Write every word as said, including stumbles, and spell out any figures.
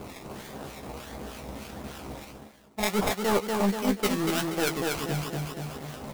Компьютер не находится.